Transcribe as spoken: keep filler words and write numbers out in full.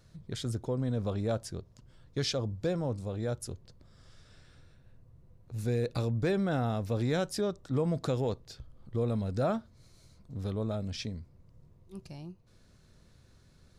יש לזה כל מיני וריאציות. יש הרבה מאוד וריאציות. והרבה מהווריאציות לא מוכרות, לא למדע ולא לאנשים. אוקיי.